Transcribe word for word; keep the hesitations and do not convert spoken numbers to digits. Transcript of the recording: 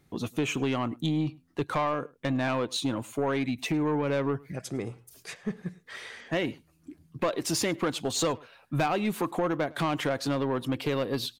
was officially on E, the car, and now it's, you know, four eighty-two or whatever. That's me. Hey, but it's the same principle. So value for quarterback contracts, in other words, Michaela, is